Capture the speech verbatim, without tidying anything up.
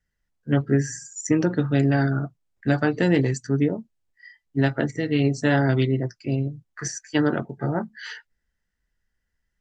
pero pues siento que fue la, la falta del estudio y la falta de esa habilidad que pues que ya no la ocupaba.